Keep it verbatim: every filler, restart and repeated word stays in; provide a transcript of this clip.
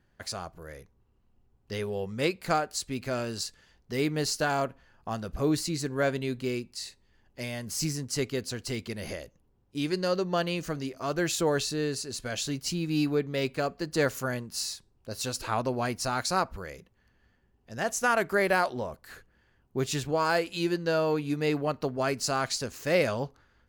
operate. They will make cuts because they missed out on the postseason revenue gate and season tickets are taking a hit. Even though the money from the other sources, especially T V, would make up the difference, that's just how the White Sox operate. And that's not a great outlook, which is why even though you may want the White Sox to fail,